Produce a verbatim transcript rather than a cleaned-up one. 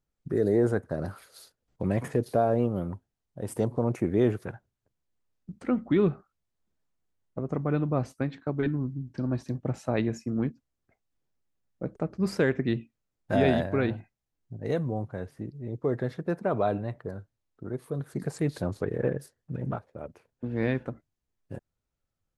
Beleza, cara. Como é que você tá aí, mano? Faz tempo que eu não te vejo, cara. Tranquilo. Tava trabalhando bastante, acabei não não tendo mais tempo pra sair assim muito. Mas tá tudo certo aqui. E aí, por aí? Ah, é... aí é bom, cara. Se- É importante é ter trabalho, né, cara? Por aí quando fica sem trampo, aí é bem embaçado. É, tá.